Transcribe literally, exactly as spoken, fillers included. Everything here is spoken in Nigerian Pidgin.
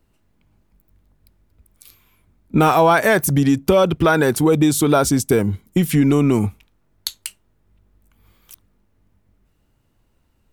Na our Earth be the third planet wey dey solar system, if you no know.